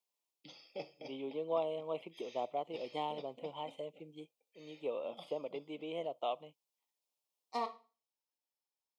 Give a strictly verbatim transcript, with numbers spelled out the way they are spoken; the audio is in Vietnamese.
Ví dụ như ngoài ngoài phim chiếu rạp ra thì ở nhà thì bạn thường hay xem phim gì? Như kiểu xem ở trên ti vi hay là laptop này?